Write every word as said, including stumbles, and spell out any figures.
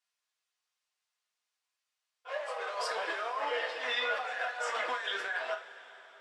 Esperar o campeão e seguir com eles, né?